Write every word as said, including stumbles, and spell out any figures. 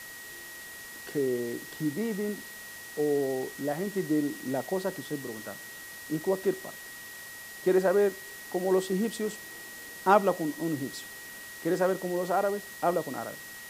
que, que viven o la gente de la cosa que estoy preguntando, en cualquier parte. ¿Quiere saber cómo los egipcios? Habla con un egipcio. ¿Quiere saber cómo los árabes? Habla con árabes.